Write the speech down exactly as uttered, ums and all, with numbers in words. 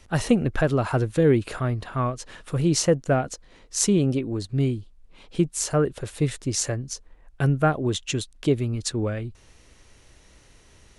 I think the peddler had a very kind heart, for he said that, seeing it was me, he'd sell it for fifty cents, and that was just giving it away.